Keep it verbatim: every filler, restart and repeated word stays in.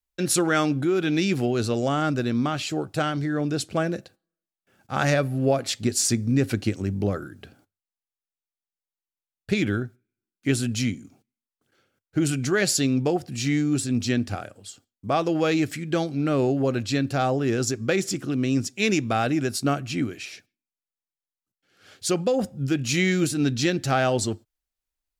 around good and evil is a line that in my short time here on this planet, I have watched get significantly blurred. Peter is a Jew who's addressing both Jews and Gentiles. By the way, if you don't know what a Gentile is, it basically means anybody that's not Jewish. So both the Jews and the Gentiles of